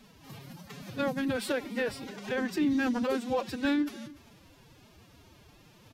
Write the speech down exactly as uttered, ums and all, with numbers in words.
There'll be no second guessing. Every team member knows what to do.